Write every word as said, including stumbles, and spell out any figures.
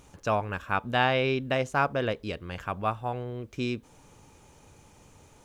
จองนะครับได้ได้ทราบรายละเอียดไหมครับว่าห้องที่